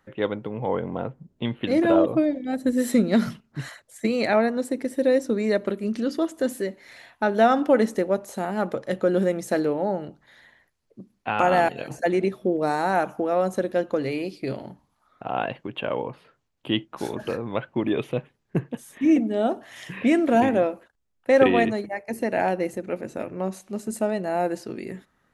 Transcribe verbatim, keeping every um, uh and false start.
prácticamente un joven más Era un infiltrado. joven más ese señor. Sí, ahora no sé qué será de su vida, porque incluso hasta se hablaban por este WhatsApp eh, con los de mi salón Ah, para mira. salir y jugar, jugaban cerca del colegio. Ah, escucha vos. Qué cosas más curiosas. Sí, ¿no? Bien Sí, raro. Pero sí. bueno, ya qué será de ese profesor, no, no se sabe nada de su vida.